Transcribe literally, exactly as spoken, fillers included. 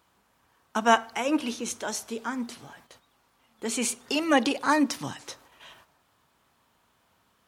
Aber eigentlich ist das die Antwort. Das ist immer die Antwort.